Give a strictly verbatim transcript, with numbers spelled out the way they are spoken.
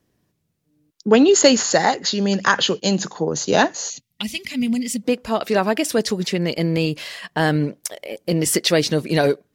When you say sex, you mean actual intercourse, yes? I think, I mean, when it's a big part of your life, I guess we're talking to you in the, in the, um, in the situation of, you know,